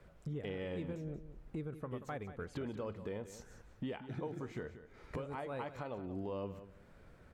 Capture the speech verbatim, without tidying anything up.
Yeah, and even even from a fighting perspective. Doing a delicate dance? Yeah, oh, for sure. But I, like, I kind of love